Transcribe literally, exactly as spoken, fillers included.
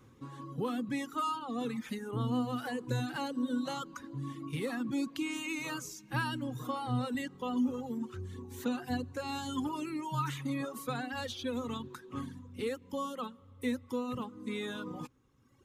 وبغار حراء تألق يبكي يسأل خالقه، فأتاه الوحي فأشرق. اقرأ اقرأ يا محمد.